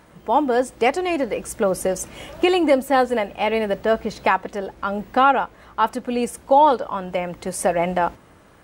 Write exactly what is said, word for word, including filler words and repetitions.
Bombers detonated explosives, killing themselves in an area in the Turkish capital Ankara after police called on them to surrender.